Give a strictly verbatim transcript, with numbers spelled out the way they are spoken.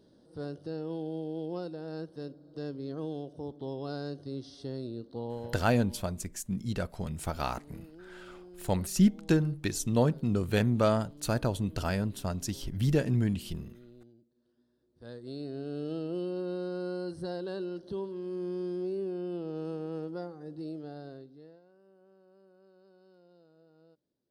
dreiundzwanzigsten Idakon verraten. Vom siebten bis neunten November zweitausenddreiundzwanzig wieder in München.